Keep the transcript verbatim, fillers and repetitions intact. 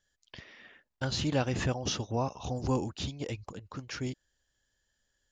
Ainsi, la référence au roi renvoie au King and Country.